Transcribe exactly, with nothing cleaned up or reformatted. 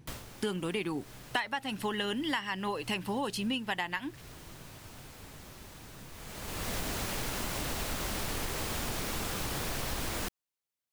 tương đối đầy đủ. Tại ba thành phố lớn là Hà Nội, Thành phố Hồ Chí Minh và Đà Nẵng,